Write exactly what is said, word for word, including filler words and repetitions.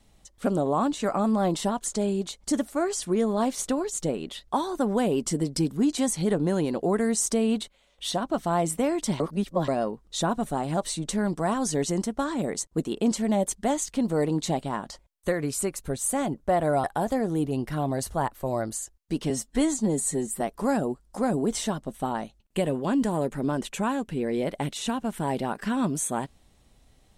From the launch your online shop stage to the first real-life store stage, all the way to the did we just hit a million orders stage, Shopify's there to help you grow. Shopify helps you turn browsers into buyers with the internet's best converting checkout. thirty-six percent better on other leading commerce platforms. Because businesses that grow, grow with Shopify. Get a one dollar per month trial period at shopify.com slash